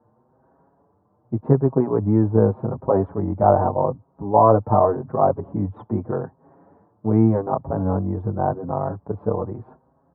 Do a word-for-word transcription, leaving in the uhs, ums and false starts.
You typically would use this in a place where you got to have a lot of power to drive a huge speaker. We are not planning on using that in our facilities.